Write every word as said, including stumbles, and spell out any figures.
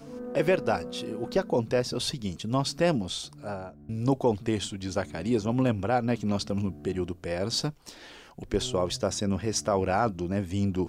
É verdade. O que acontece é o seguinte, nós temos, ah, no contexto de Zacarias, vamos lembrar, né, que nós estamos no período persa, o pessoal está sendo restaurado, né, vindo